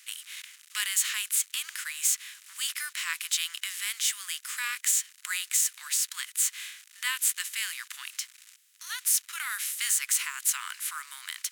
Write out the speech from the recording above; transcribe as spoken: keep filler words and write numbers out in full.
But as heights increase, weaker packaging eventually cracks, breaks, or splits. That's the failure point. Let's put our physics hats on for a moment.